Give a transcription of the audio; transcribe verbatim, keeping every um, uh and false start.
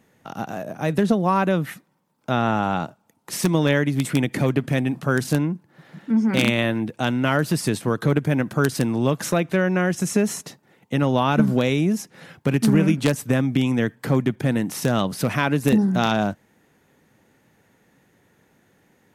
uh, I, there's a lot of uh, similarities between a codependent person mm-hmm. and a narcissist, where a codependent person looks like they're a narcissist in a lot mm-hmm. of ways, but it's mm-hmm. really just them being their codependent selves. So how does it... Mm-hmm. Uh,